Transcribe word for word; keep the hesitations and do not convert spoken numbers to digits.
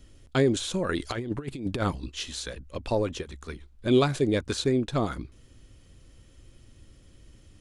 "I am sorry I am breaking down," she said apologetically, and laughing at the same time.